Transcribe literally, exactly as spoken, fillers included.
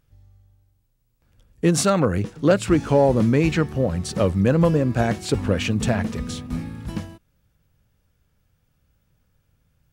In summary, let's recall the major points of minimum impact suppression tactics.